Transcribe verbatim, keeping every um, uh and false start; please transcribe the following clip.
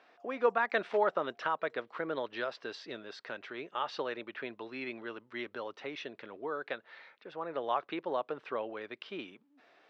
We go back and forth on the topic of criminal justice in this country, oscillating between believing re- rehabilitation can work and just wanting to lock people up and throw away the key.